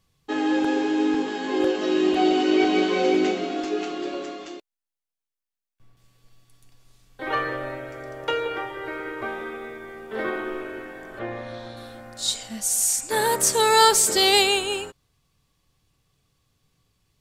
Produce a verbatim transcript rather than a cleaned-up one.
Chestnuts roasting.